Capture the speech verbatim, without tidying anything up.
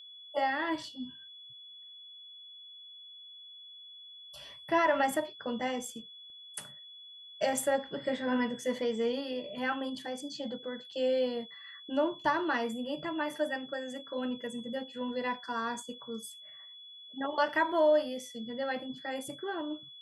Você acha? Cara, mas sabe o que acontece? Esse questionamento que você fez aí realmente faz sentido, porque não tá mais, ninguém tá mais fazendo coisas icônicas, entendeu? Que vão virar clássicos. Não acabou isso, entendeu? Aí tem que ficar reciclando.